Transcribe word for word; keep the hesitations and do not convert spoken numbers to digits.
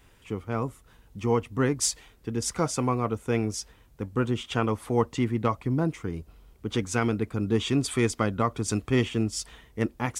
of Health, George Briggs, to discuss, among other things, the British Channel four T V documentary, which examined the conditions faced by doctors and patients in accidents